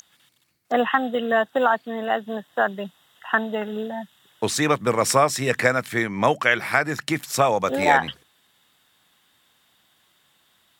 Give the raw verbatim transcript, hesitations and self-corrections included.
الحمد لله طلعت من الأزمة الصعبة الحمد لله. أصيبت بالرصاص، هي كانت في موقع الحادث، كيف تصاوبت لا. يعني؟